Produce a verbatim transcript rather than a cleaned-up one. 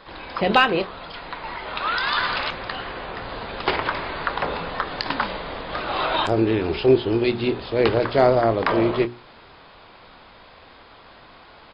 前八名。他们这种生存危机，所以他加大了对于这。